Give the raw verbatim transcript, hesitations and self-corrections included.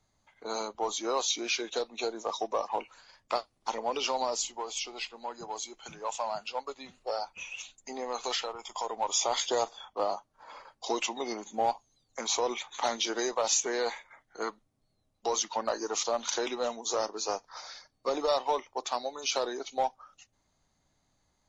بازی‌های آسیایی شرکت می‌کردیم و خب به هر حال قهرمان جام حذفی باعث شدش که ما یه بازی پلی‌آف هم انجام بدیم و این یه مقدار شرایط کارو ما رو سخت کرد و خودتون می‌دونید ما امسال پنجره بسته بازیکن نگرفتن خیلی بهمون ضربه زد، ولی به هر حال با تمام این شرایط ما